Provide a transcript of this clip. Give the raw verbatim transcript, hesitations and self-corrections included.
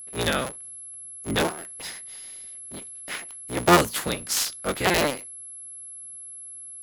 you know, no, you're both twinks, okay?